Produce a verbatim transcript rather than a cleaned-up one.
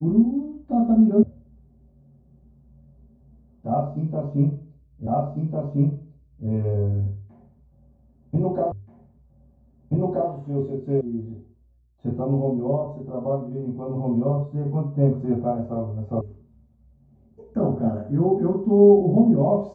Uh, tá, tá mirando. Tá sim, tá sim. Tá sim, tá sim. É... E no caso, e no caso seu, você, você, você tá no home office, você trabalha de vez em quando no home office, e há quanto tempo você já tá nessa, nessa... Então, cara, eu, eu tô. O home office